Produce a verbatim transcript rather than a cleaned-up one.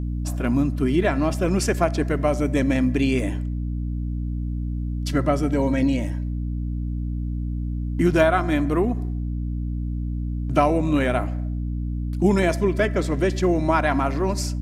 Strământuirea noastră nu se face pe bază de membrie, ci pe bază de omenie. Iuda era membru, dar om nu era. Unul i-a spus: tăi că să vezi ce om mare am ajuns,